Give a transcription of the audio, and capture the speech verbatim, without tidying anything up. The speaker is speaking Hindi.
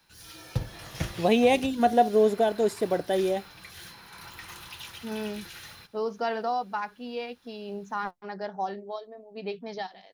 वही है कि मतलब रोजगार तो इससे बढ़ता ही है। हम्म रोजगार बताओ। बाकी ये कि इंसान अगर हॉल वॉल में मूवी देखने जा रहा है